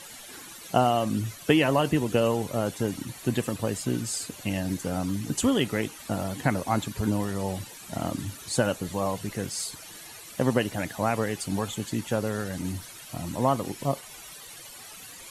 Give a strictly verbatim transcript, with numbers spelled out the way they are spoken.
Um, but yeah, a lot of people go uh, to, to different places, and um, it's really a great uh, kind of entrepreneurial um, setup as well, because everybody kind of collaborates and works with each other, and um, a lot of